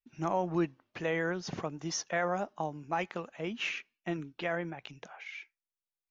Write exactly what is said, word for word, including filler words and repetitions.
Norwood players from this era are Michael Aish and Gary McIntosh.